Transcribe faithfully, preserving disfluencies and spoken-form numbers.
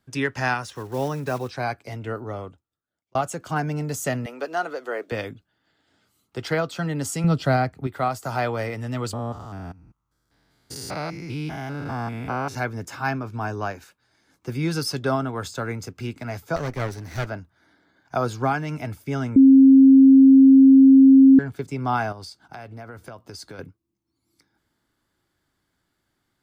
Deer Pass were rolling double track and dirt road. Lots of climbing and descending, but none of it very big. The trail turned into single track, we crossed the highway, and then there was... I was having the time of my life. The views of Sedona were starting to peak, and I felt like I was in heaven. I was running and feeling... one hundred fifty miles, I had never felt this good.